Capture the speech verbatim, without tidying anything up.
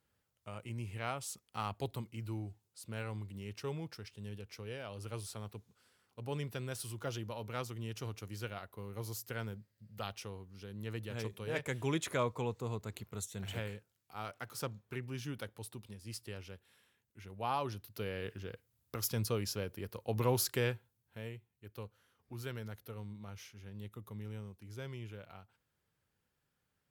uh, iných rás a potom idú smerom k niečomu, čo ešte nevedia, čo je, ale zrazu sa na to... Lebo on im ten Nessus ukáže iba obrázok niečoho, čo vyzerá ako rozostrené dačo, že nevedia, hej, čo to je. Nejaká gulička okolo toho, taký prstenček. Hej, a ako sa približujú, tak postupne zistia, že, že wow, že toto je že prstencový svet. Je to obrovské, hej, je to územie, na ktorom máš že niekoľko miliónov tých zemí, že a